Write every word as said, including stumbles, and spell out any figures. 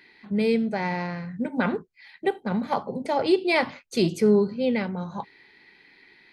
nêm và nước mắm. Nước mắm họ cũng cho ít nha, chỉ trừ khi nào mà họ